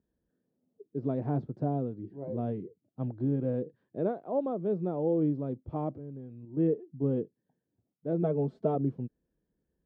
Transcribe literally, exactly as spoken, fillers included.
it's like hospitality. Right. Like I'm good at, and I, all my events not always like popping and lit, but that's not gonna stop me from